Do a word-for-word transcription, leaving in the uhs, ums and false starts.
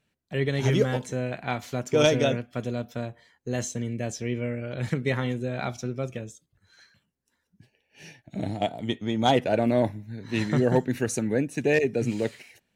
Are you gonna give you... Matt uh, a flat water ahead, paddle up uh, lesson in that river uh, behind uh, after the podcast? Uh, we, we might. I don't know. We, we were hoping for some wind today. It doesn't look